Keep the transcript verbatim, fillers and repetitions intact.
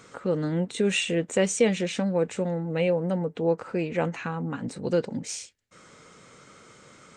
可能就是在现实生活中没有那么多可以让他满足的东西。